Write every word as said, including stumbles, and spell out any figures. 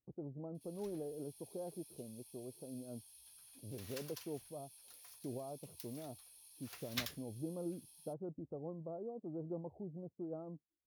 יותר זמן פנוי לשוחח איתכם לצורך העניין. וזה בסוף הצורה התחתונה, כי כשאנחנו עובדים על שיטה של פתרון בעיות, אז יש גם אחוז מסוים